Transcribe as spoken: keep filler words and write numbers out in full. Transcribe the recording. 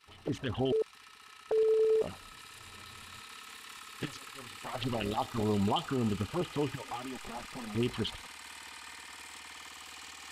is the whole. It's brought to you by Locker Room. Locker Room is the first social audio platform made for